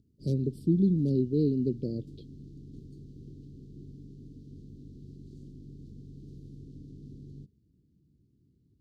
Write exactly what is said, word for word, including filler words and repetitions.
and feeling my way in the dark.